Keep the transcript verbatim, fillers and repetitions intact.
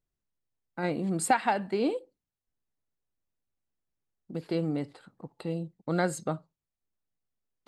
أي مساحة قد إيه؟ ميتين متر، أوكي، مناسبة.